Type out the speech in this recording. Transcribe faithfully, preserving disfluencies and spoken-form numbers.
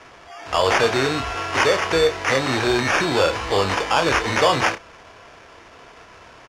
Außerdem Säfte, Handyhüllen, Schuhe und alles umsonst.